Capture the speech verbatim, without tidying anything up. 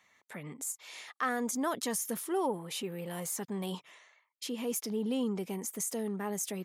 Prince. And not just the floor, she realised suddenly. She hastily leaned against the stone balustrade